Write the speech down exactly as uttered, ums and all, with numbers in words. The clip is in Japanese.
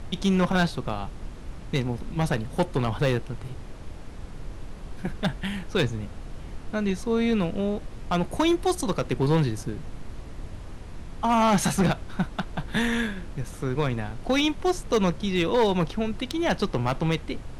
最近の話とか、ね、もうまさにホットな話題だったんで。そうですね。なんでそういうのを、あの、コインポストとかってご存知です？ああ、さすが。いや、すごいな。コインポストの記事を、まあ、基本的にはちょっとまとめて、